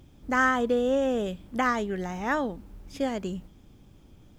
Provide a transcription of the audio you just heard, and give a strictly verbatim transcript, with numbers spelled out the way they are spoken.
ได้เด้ได้อยู่แล้วเชื่อดิ